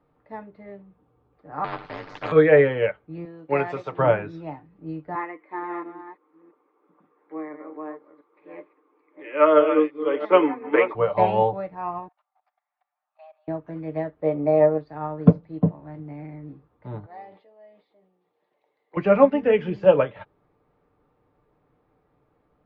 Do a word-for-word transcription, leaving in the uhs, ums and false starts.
come to the office. Oh, yeah, yeah, yeah. You when it's a surprise. Come, yeah, you gotta come wherever it was. Uh, like some banquet hall. Banquet hall. And he opened it up, and there was all these people in there. And hmm. Congratulations. Which I don't think they actually said, like,